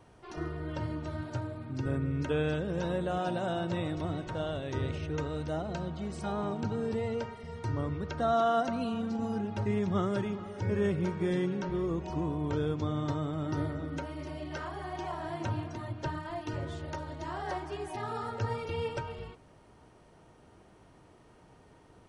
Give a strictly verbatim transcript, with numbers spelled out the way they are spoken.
नंद लाला ने माता यशोदा जी सांभरे, ममतानी मूर्ति मारी रही गई गोकुल मां।